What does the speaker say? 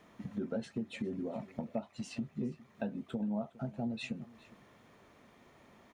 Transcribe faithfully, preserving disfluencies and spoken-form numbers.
de basket suédois ont participé à des tournois internationaux.